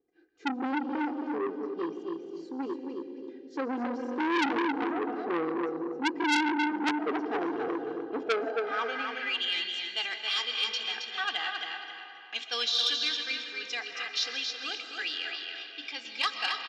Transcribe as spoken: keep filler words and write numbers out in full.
To make that food taste sweet. So when you scan the foods, you can look at the title. If there's added ingredients that are added into that product, if those sugar-free foods are actually good for you. Because yucca